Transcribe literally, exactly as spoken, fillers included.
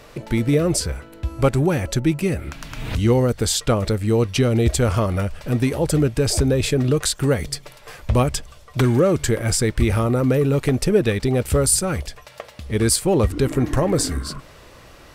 be the answer. But where to begin? You're at the start of your journey to HANA and the ultimate destination looks great. But the road to S A P HANA may look intimidating at first sight. It is full of different promises.